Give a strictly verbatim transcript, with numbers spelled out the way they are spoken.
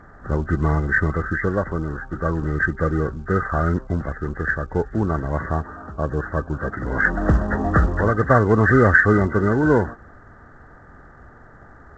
La última agresión registrada fue en el Hospital Universitario de Jaén. Un paciente sacó una navaja a dos facultativos. Hola, ¿qué tal? Buenos días, soy Antonio Agudo.